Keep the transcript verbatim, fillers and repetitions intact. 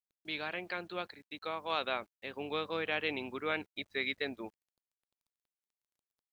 Bigarren kantua kritikoagoa da, egungo egoeraren inguruan hitz egiten du.